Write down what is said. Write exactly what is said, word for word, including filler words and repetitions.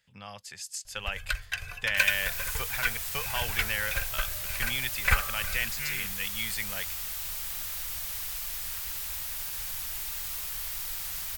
artists to like their foot, having a foothold in their uh, community, like an identity, mm. and they're using like